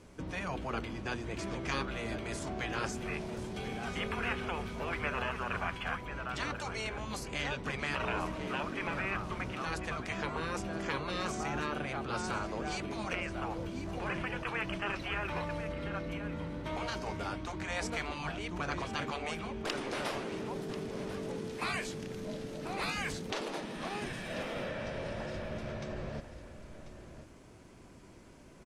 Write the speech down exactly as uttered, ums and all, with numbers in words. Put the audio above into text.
O por habilidad inexplicable me superaste. Y por esto, hoy me darás la revancha. Ya tuvimos el primer round. La última vez tú me quitaste lo que jamás, jamás será reemplazado. Y por eso, por eso yo te voy a quitar a ti algo. Una duda, ¿tú crees que Molly pueda contar conmigo? ¡Más! ¡Más!